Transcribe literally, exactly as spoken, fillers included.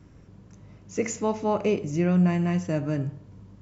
six four four eight zero nine nine seven